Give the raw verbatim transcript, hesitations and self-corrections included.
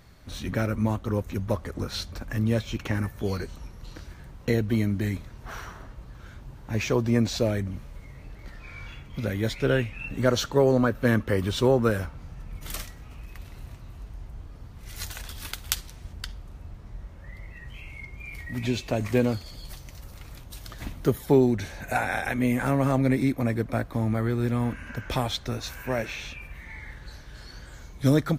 So you got to mark it off your bucket list. And yes, you can afford it. Airbnb. I showed the inside. Was that yesterday? You got to scroll on my fan page. It's all there. We just had dinner. The food. I mean, I don't know how I'm going to eat when I get back home. I really don't. The pasta is fresh. The only complaint